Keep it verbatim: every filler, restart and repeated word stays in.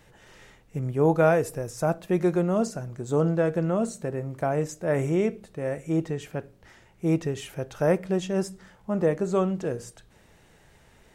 Im Yoga ist der sattvige Genuss ein gesunder Genuss, der den Geist erhebt, der ethisch, ethisch verträglich ist und der gesund ist.